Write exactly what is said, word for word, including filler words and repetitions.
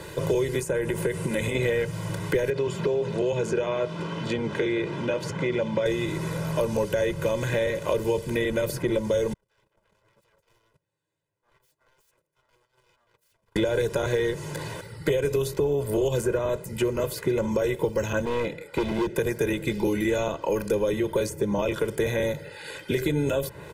कोई भी side effect नहीं है। प्यारे दोस्तों, वो हजरात जिनके नफ्स की लंबाई और मोटाई कम है और वो अपने नफ्स की लंबाई और ढीला रहता है। प्यारे दोस्तों, वो हजरात जो नफ्स की लंबाई को बढ़ाने के लिए तरह तरह की गोलियां और दवाइयों का इस्तेमाल करते हैं, लेकिन नफ्स